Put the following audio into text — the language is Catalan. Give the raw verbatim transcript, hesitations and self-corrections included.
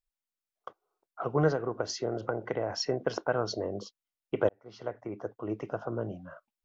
Algunes agrupacions van crear centres per als nens i per acréixer l'activitat política femenina.